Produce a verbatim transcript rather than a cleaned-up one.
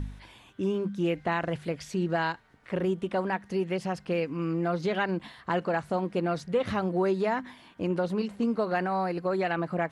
inquieta, reflexiva, crítica, una actriz de esas que nos llegan al corazón, que nos dejan huella. En dos mil cinco ganó el Goya a la mejor actriz